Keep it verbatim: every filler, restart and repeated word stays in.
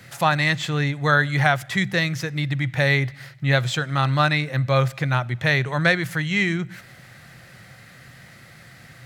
financially where you have two things that need to be paid and you have a certain amount of money and both cannot be paid. Or maybe for you,